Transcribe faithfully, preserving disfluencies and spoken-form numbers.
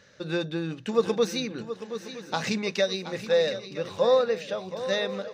de, de tout votre possible. Achim Yekarim, mes frères, Bechol Efsharutchem